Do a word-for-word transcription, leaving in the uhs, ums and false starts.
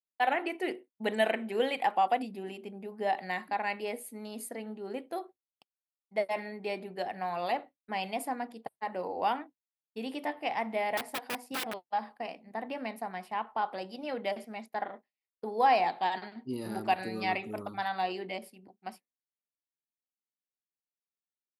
Karena dia tuh bener julid, apa-apa dijulidin juga. Nah, karena dia seni sering julid tuh, dan dia juga no lab, mainnya sama kita doang, jadi kita kayak ada rasa kasihan lah, kayak entar dia main sama siapa, apalagi ini udah semester tua ya kan, Iya, bukan betul nyari betul. pertemanan lagi, udah sibuk masih